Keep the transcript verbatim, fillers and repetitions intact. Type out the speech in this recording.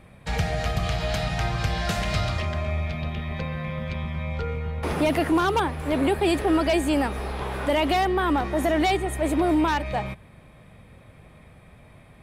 Я как мама люблю ходить по магазинам. Дорогая мама, поздравляйте с восьмым марта!